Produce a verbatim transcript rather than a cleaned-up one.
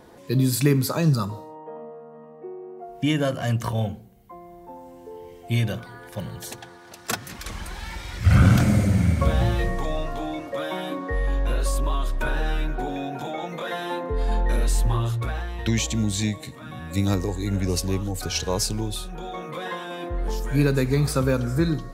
Denn dieses Leben ist einsam. Jeder hat einen Traum. Jeder von uns. Bang, boom, boom, bang. Es macht bang, boom, boom, bang. Es macht bang. Durch die Musik ging halt auch irgendwie das Leben auf der Straße los. Jeder, der Gangster werden will,